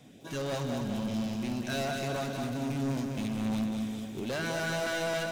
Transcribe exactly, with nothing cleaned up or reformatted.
وهم بالآخرة هم يوقنون. أولئك